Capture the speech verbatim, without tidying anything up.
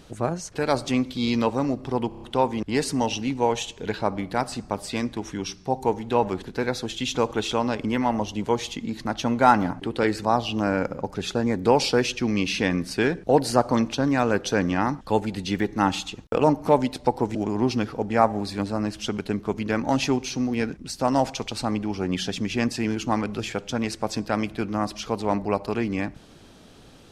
u Was? Teraz dzięki nowemu produktowi jest możliwość rehabilitacji pacjentów już po-covidowych. Kryteria są ściśle określone i nie ma możliwości ich naciągania. Tutaj jest ważne określenie do sześciu miesięcy od zakończenia leczenia COVID dziewiętnaście. Long COVID, po COVID, różnych objawów związanych z przebytym kowidem, on się utrzymuje stanowczo, czasami dłużej niż sześć miesięcy i my już mamy doświadczenie z pacjentami, którzy do nas przychodzą ambulatoryjnie.